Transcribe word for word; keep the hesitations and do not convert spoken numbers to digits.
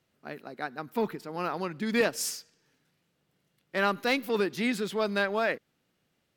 Right? Like, I, I'm focused. I want to I want to do this. And I'm thankful that Jesus wasn't that way.